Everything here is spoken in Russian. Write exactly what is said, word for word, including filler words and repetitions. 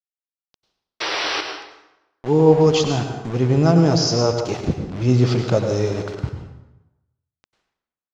Облачно. Временами осадки в виде фрикаделек.